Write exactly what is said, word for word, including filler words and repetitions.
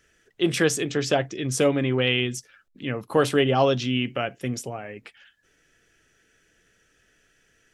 interests intersect in so many ways, you know, of course, radiology, but things like